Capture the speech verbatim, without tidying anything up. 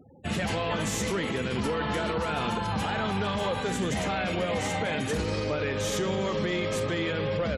Kept on streaking and word got around. I don't know if this was time well spent, but it sure beats being president.